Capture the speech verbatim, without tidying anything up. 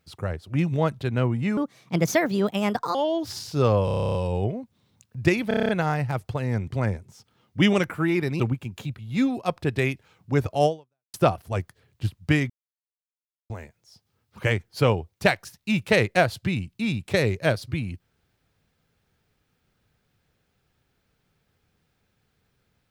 Christ. We want to know you and to serve you. And also, David and I have planned plans. We want to create an email so we can keep you up to date with all of that stuff, like just big plans. Okay, so text E K S B, E K S B